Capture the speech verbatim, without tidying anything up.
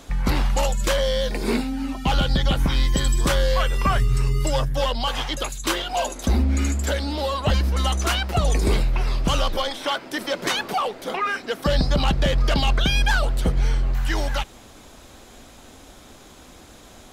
Mountain, all a nigga see is red. Four four magic, it a scream out. Ten more rifle a creep out. All a point shot if you peep out. Your friend them a dead, them a bleed out. You got